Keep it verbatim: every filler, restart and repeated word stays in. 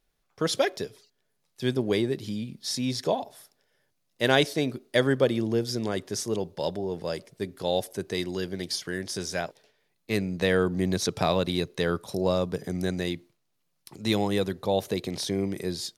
perspective, through the way that he sees golf. And I think everybody lives in like this little bubble of like the golf that they live and experiences out in their municipality at their club. And then they, the only other golf they consume is